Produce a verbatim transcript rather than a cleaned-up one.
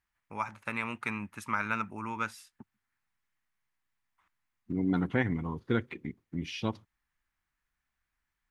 وواحدة تانية ممكن تسمع اللي انا بقوله بس. ما انا فاهم، انا قلت لك مش شرط.